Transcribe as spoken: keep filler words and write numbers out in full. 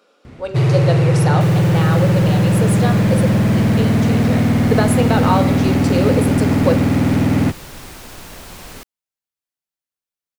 when you did them yourself, and now with the nanny system is a complete game changer. The best thing about Olive and June too is it's a quick